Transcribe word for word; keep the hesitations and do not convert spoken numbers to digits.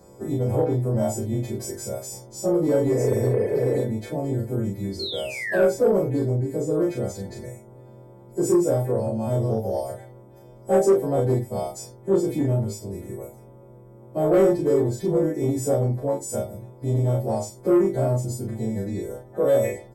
or even hoping for massive YouTube success. Some of the ideas say maybe twenty or thirty views at best, but I still want to do them because they're interesting to me. This is, after all, my little vlog. That's it for my big thoughts. Here's a few numbers to leave you with. My weight today was two hundred eighty-seven point seven, meaning I've lost thirty pounds since the beginning of the year. Hooray!